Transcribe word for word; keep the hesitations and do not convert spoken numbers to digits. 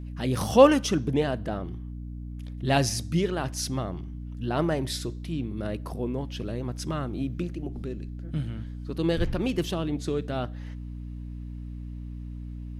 היכולת של בני אדם להסביר לעצמם למה הם סוטים מהעקרונות שלהם עצמם היא בלתי מוגבלת. Mm-hmm. זאת אומרת, תמיד אפשר למצוא את ה...